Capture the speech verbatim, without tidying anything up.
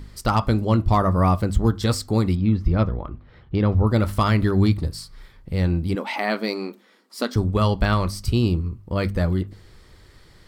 stopping one part of our offense, we're just going to use the other one. You know, we're going to find your weakness. And, you know, having such a well-balanced team like that, we